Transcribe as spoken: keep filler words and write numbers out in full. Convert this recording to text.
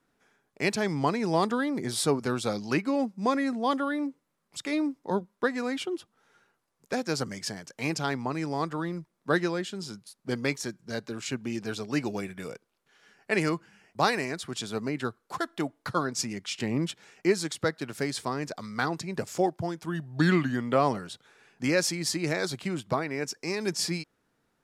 Anti-money laundering is so there's a legal money laundering scheme or regulations? That doesn't make sense. Anti-money laundering regulations, it's, it makes it that there should be, there's a legal way to do it. Anywho, Binance, which is a major cryptocurrency exchange, is expected to face fines amounting to four point three billion dollars. The S E C has accused Binance and its C E O